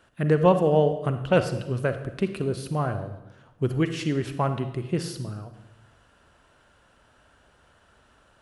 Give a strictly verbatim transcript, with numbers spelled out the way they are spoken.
And above all, unpleasant was that particular smile with which she responded to his smile.